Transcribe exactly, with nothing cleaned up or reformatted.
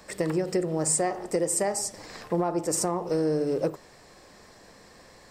pretendiam ter, um acesso, ter acesso a uma habitação uh,